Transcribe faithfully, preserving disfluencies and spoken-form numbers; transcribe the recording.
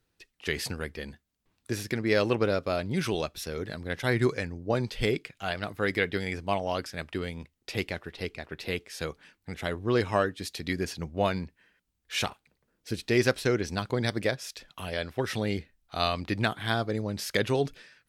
Jason Rigdon. This is going to be a little bit of an unusual episode. I'm going to try to do it in one take. I'm not very good at doing these monologues, and I'm doing take after take after take. So I'm going to try really hard just to do this in one shot. So today's episode is not going to have a guest. I unfortunately um, did not have anyone scheduled